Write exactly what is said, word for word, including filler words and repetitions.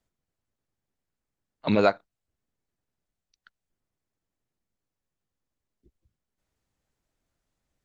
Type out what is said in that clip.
Ah, mas há...